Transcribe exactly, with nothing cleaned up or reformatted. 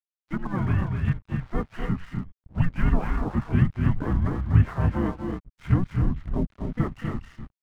Similarly, in protection, we do not have anything unless we have a filtered for protection.